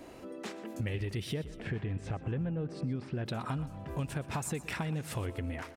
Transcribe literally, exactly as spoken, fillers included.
Melde dich jetzt für den Subliminals Newsletter an und verpasse keine Folge mehr.